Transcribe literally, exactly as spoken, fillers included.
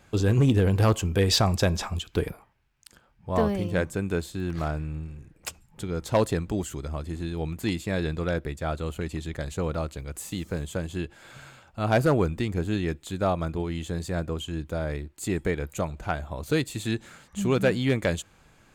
有人力的人都要准备上战场就对了。哇，听起来真的是蛮这个超前部署的哈。其实我们自己现在人都在北加州，所以其实感受得到整个气氛算是呃还算稳定，可是也知道蛮多医生现在都是在戒备的状态哈。所以其实除了在医院感受